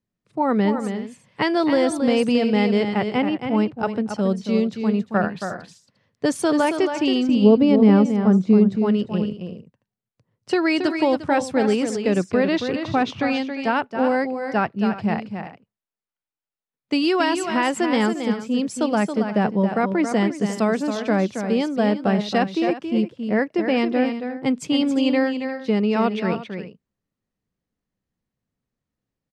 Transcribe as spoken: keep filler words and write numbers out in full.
performance, and the list may be amended at any point up until June twenty-first. The selected team will be announced on June twenty-eighth. To read the full press release, go to british equestrian dot org dot U K. The U S has announced the team selected that will represent the Stars and Stripes, being led by Chef d'Equipe Eric Devander and team leader Jenny Autry.